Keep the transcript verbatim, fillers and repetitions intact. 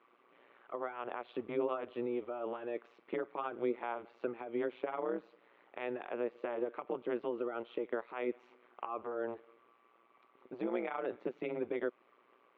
Around Ashtabula, Geneva, Lenox, Pierpont, we have some heavier showers. And as I said, a couple drizzles around Shaker Heights, Auburn. Zooming out into seeing the bigger